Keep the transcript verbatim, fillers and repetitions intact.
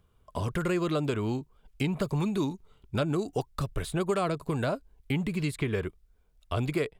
Auto డ్రైవర్లందరూ ఇంతకు ముందు నన్ను ఒక్క ప్రశ్న కూడా అడగకుండా ఇంటికి తీసుకెళ్లారు, అందుకే!